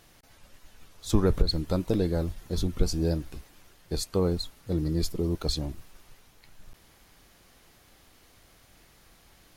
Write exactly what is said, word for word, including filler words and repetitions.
Su representante legal es un presidente, esto es, el Ministro de Educación.